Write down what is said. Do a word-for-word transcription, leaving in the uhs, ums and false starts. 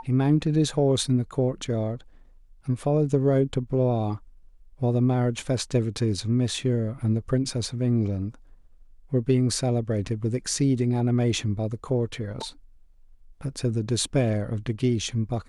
He mounted his horse in the courtyard, and followed the road to Blois, while the marriage festivities of Monsieur and the Princess of England were being celebrated with exceeding animation by the courtiers, but to the despair of De Guiche and Buckingham.